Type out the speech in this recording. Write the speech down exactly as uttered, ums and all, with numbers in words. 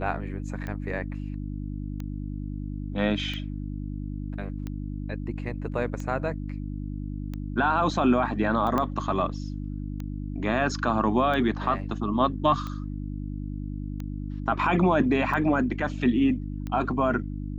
لا مش بنسخن في اكل. ماشي. اديك هنت طيب اساعدك. لا هوصل لوحدي انا قربت خلاص. جهاز كهربائي بيتحط ماشي. في المطبخ. طب حجمه قد ايه؟ حجمه قد كف الايد؟ اكبر